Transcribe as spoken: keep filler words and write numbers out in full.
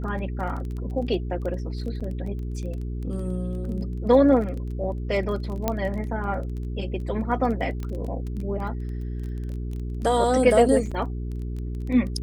가니까 혹이 있다 그래서 수술도 했지. 음. 너는 어때? 너 저번에 회사 얘기 좀 하던데 그거 뭐야? 나 어떻게 나는 되고 있어? 응.